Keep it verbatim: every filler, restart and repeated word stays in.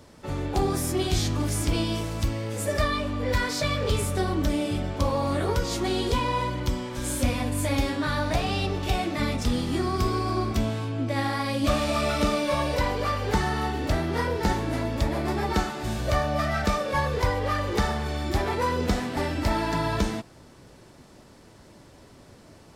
Усмішку в світ, знай наше місто, ми поруч ми є, серце маленьке надію дає.